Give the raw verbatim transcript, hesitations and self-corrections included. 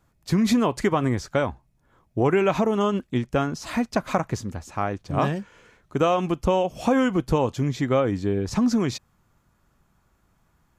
증시는 어떻게 반응했을까요? 월요일 하루는 일단 살짝 하락했습니다. 살짝. 네. 그 다음부터 화요일부터 증시가 이제 상승을 시...